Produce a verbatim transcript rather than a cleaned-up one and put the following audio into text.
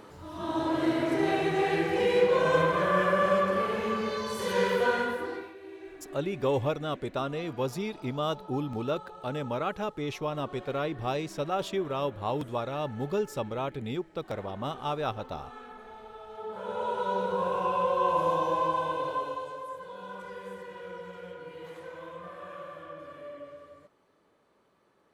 અલી ગૌહરના પિતાને વઝીર ઇમાદ ઉલ મુલક અને મરાઠા પેશવાના પિતરાઈ ભાઈ સદાશિવરાવ ભાઉ દ્વારા મુઘલ સમ્રાટ નિયુક્ત કરવામાં આવ્યા હતા.